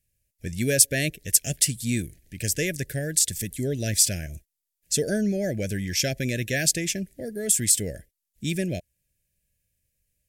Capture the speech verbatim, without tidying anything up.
With U S Bank, it's up to you because they have the cards to fit your lifestyle. So earn more whether you're shopping at a gas station or a grocery store, even while